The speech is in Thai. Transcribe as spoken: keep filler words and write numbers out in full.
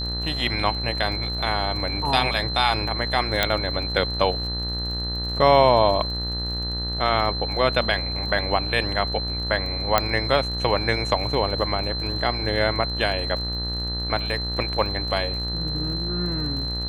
ที่ยิมเนาะในการอ่าเหมือนอ๋อสร้างแรงต้านทำให้กล้ามเนื้อเราเนี่ยมันเติบโตก็อ่าผมก็จะแบ่งแบ่งวันเล่นครับผมแบ่งวันหนึ่งก็ส่วนหนึ่งสองส่วนอะไรประมาณนี้เป็นกล้ามเนื้อมัดใหญ่กับมัดเล็กปนๆกันไปอืม